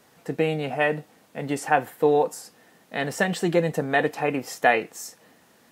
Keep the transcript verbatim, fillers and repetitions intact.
to be in your head and just have thoughts and essentially get into meditative states.